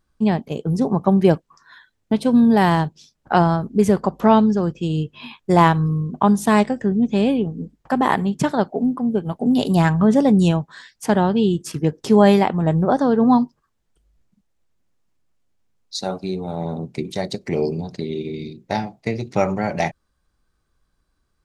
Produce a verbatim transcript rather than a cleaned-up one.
nhờ để ứng dụng vào công việc. Nói chung là ờ, bây giờ có prom rồi thì làm on-site các thứ như thế thì các bạn ấy chắc là cũng công việc nó cũng nhẹ nhàng hơn rất là nhiều. Sau đó thì chỉ việc quy a lại một lần nữa thôi đúng không? Sau khi mà kiểm tra chất lượng á, thì ta cái cái firm đó đạt